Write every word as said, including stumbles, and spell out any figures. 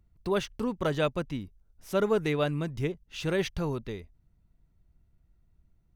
त्वष्ट्रू प्रजापती सर्व देवांमध्ये श्रेष्ठ होते.